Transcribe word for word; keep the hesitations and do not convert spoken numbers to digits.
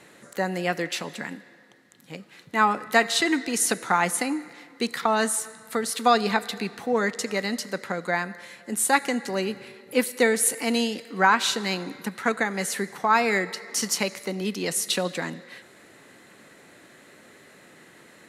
than the other children. Okay? Now, that shouldn't be surprising because, first of all, you have to be poor to get into the program. And secondly, if there's any rationing, the program is required to take the neediest children.